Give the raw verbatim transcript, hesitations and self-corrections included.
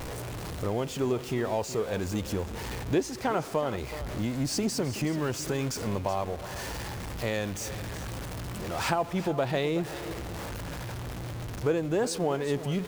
But I want you to look here also at Ezekiel. This is kind of funny. You, you see some humorous things in the Bible, and you know how people behave. But in this one, if you